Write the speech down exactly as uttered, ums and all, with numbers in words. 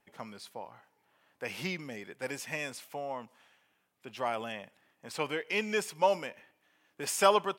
to come this far, that he made it, that his hands formed the dry land. And so they're in this moment, this celebratory